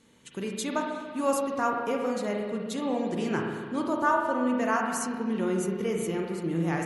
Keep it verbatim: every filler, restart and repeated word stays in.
de Curitiba e o Hospital Evangélico de Londrina. No total, foram liberados cinco milhões e trezentos mil reais